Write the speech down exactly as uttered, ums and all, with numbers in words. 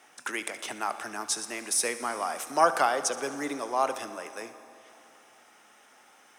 Greek, I cannot pronounce his name to save my life. Markides, I've been reading a lot of him lately.